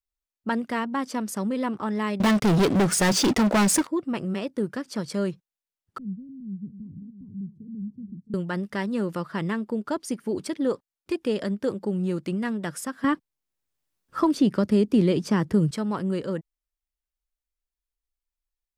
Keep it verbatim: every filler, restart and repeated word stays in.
Bắn cá ba trăm sáu mươi lăm online đang thể hiện được giá trị thông qua sức hút mạnh mẽ từ các trò chơi. Cổng game này hiện tại đã tạo được chỗ đứng trên thị trường bắn cá nhờ vào khả năng cung cấp dịch vụ chất lượng, thiết kế ấn tượng cùng nhiều tính năng đặc sắc khác. Không chỉ có thế, tỷ lệ trả thưởng cho mọi người ở